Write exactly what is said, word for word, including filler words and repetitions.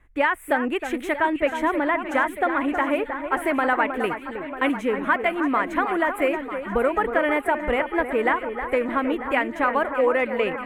त्या संगीत शिक्षकांपेक्षा मला जास्त माहीत आहे असे मला वाटले आणि जेव्हा त्यांनी माझ्या मुलाचे बरोबर करण्याचा प्रयत्न केला तेव्हा मी त्यांच्यावर ओरडले.